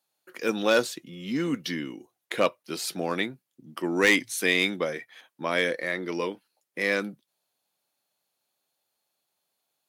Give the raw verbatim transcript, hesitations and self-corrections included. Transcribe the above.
unless you do cup this morning. Great saying by Maya Angelou. And